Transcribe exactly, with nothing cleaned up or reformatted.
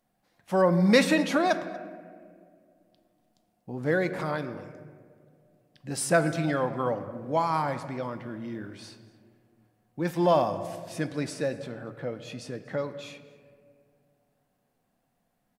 For a mission trip? Well, very kindly, this seventeen-year-old girl, wise beyond her years, with love, simply said to her coach, she said, "Coach,